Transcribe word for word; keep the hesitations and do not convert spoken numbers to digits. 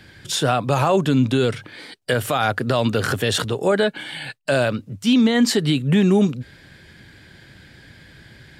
behoudender uh, vaak dan de gevestigde orde. Uh, die mensen die ik nu noem,